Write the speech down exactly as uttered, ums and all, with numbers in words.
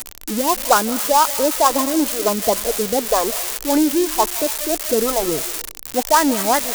या स्वामीच्या असाधारण जीवन पद्धतीबद्दल कोणीही हस्तक्षेप करू नये असा न्यायाधीश